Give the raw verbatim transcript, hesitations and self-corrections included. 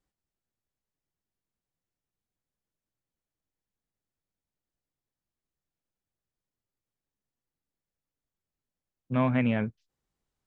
No, genial.